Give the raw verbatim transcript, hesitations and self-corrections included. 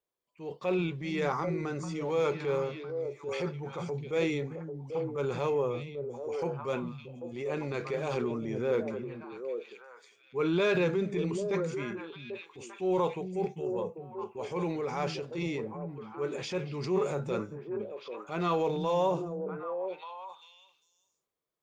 قلبي عمن سواك أحبك حبين، حب الهوى وحبا لأنك أهل لذاك. ولادة بنت المستكفي أسطورة قرطبة وحلم العاشقين والأشد جرأة. أنا والله